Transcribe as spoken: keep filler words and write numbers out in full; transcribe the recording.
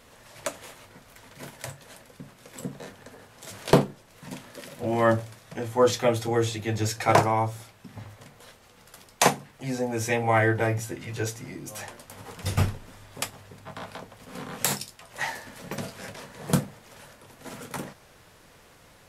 Or if worse comes to worse, you can just cut it off using the same wire dikes that you just used.